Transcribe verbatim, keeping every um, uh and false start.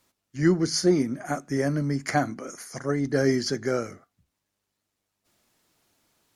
You were seen at the enemy camp three days ago.